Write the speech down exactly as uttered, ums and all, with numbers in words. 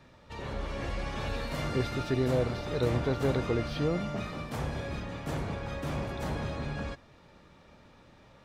Estas serían las herramientas de recolección.